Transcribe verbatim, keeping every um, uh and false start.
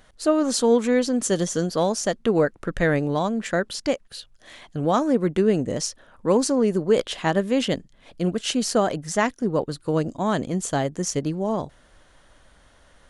So the soldiers and citizens all set to work preparing long, sharp sticks. And while they were doing this, Rosalie the witch had a vision, in which she saw exactly what was going on inside the city wall.